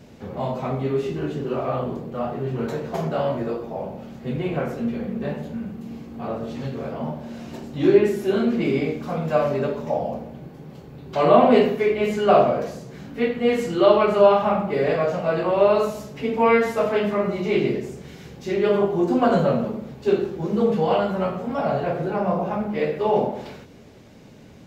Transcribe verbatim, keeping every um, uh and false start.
어, 감기로 시들시들 알아본다 이런 식으로 할 때 come down with a cold. 굉장히 잘 쓰는 표현인데 음, 알아두시면 좋아요. You will soon be coming down with a cold. Along with fitness lovers. fitness lovers와 함께 마찬가지로 people suffering from diseases. 질병으로 고통받는 사람들. 즉 운동 좋아하는 사람뿐만 아니라 그 사람하고 함께 또